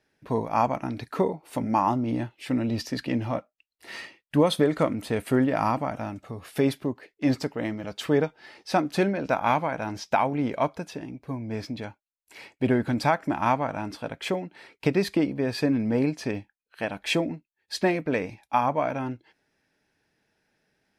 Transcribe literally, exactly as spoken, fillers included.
på Arbejderen punktum d k for meget mere journalistisk indhold. Du er også velkommen til at følge Arbejderen på Facebook, Instagram eller Twitter, samt tilmelde dig Arbejderens daglige opdatering på Messenger. Vil du i kontakt med Arbejderens redaktion, kan det ske ved at sende en mail til redaktion bindestreg arbejderen